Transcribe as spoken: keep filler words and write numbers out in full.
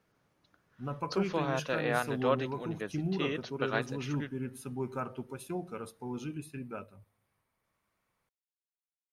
Zuvor hatte er an der dortigen Universität bereits ein Studium